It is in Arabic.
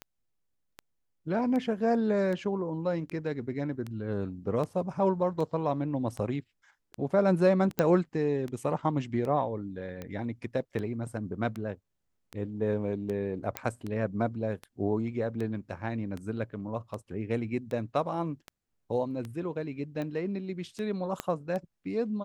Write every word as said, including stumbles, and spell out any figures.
لا انا شغال شغل اونلاين كده بجانب ال- الدراسة، بحاول برضه اطلع منه مصاريف. وفعلا زي ما انت قلت، بصراحة مش بيراعوا ال- يعني الكتاب تلاقيه مثلا بمبلغ، ال- ال- الابحاث تلاقيها بمبلغ، ويجي قبل الامتحان ينزل لك الملخص تلاقيه غالي جدا طبعا. هو منزله غالي جدا لان اللي بيشتري الملخص ده بيضمن